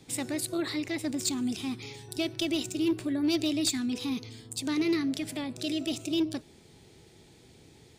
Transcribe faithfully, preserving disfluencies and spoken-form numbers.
सब्ज़ और हल्का सब्ज़ शामिल है, जबकि बेहतरीन फूलों में बेलें शामिल हैं। शबाना नाम के अफराद के लिए बेहतरीन